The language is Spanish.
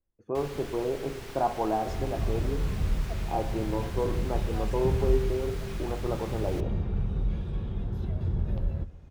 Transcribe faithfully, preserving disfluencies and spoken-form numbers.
Eso se puede extrapolar de la serie a que no, sol, a que no todo puede ser una sola cosa en la vida.